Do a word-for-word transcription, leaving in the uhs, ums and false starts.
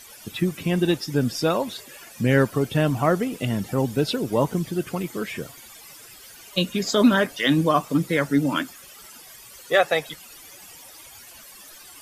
The two candidates themselves, Mayor Pro Tem Harvey and Harold Visser, welcome to the twenty-first Show. Thank you so much, and welcome to everyone. Yeah, thank you.